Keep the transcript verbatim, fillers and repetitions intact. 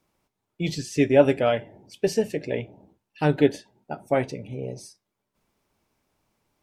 You should see the other guy, specifically, how good at fighting he is.